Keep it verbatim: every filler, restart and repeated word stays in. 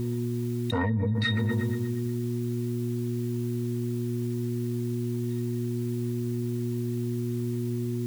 Ai, muito.